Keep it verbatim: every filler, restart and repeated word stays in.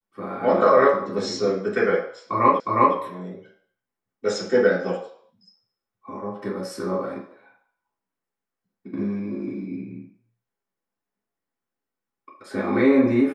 هو انت قربت بس فكنت بتبعد. قربت قربت يعني، بس بتبعد برضه. قربت بس ببعد. مم، بس يوميا دي